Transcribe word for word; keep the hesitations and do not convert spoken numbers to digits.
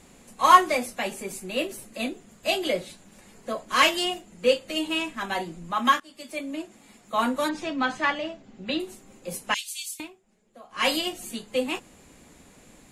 all the spices names in English. तो आइए देखते हैं हमारी मम्मा की किचन में कौन कौन से मसाले मीन्स स्पाइसेस हैं। तो आइए सीखते हैं।